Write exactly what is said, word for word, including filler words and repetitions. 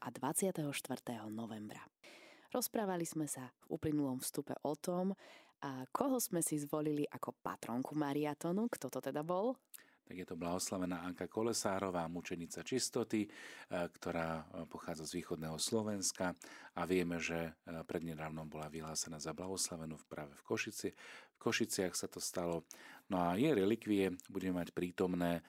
a dvadsiateho štvrtého novembra. Rozprávali sme sa v uplynulom vstupe o tom, a koho sme si zvolili ako patronku mariatonu. Kto to teda bol? Tak je to blahoslavená Anka Kolesárová, mučenica čistoty, ktorá pochádza z východného Slovenska a vieme, že prednedávnom bola vyhlásená za blahoslavenú práve v Košici. V Košiciach sa to stalo. No a jej relikvie budeme mať prítomné